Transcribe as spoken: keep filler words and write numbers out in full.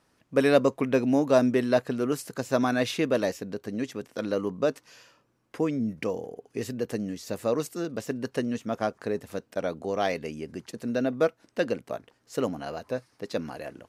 በሌላ በኩል ደግሞ ጋምቤላ ክልል ውስጥ ከሰማንያ ሺህ በላይ ስደተኞች በተጠለሉበት ፑንዶ የስደተኞች ሰፈር ውስጥ በስደተኞች መካከል የተፈጠረ ጎራ የለየ ግጭት እንደነበር ተገልጧል። ሰለሞን አባተ ተጨማሪ አለው።